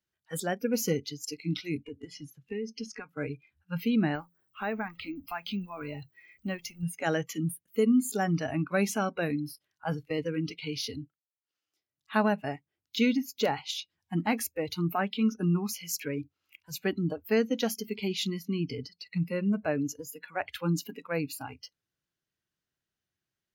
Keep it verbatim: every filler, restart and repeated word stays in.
has led the researchers to conclude that this is the first discovery of a female, high-ranking Viking warrior, noting the skeleton's thin, slender and gracile bones as a further indication. However, Judith Jesch, an expert on Vikings and Norse history, has written that further justification is needed to confirm the bones as the correct ones for the gravesite.